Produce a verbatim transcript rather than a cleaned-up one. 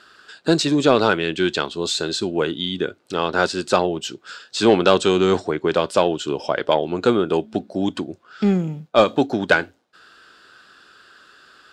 但基督教它里面就是讲说神是唯一的，然后他是造物主。其实我们到最后都会回归到造物主的怀抱，我们根本都不孤独，嗯，呃，不孤单。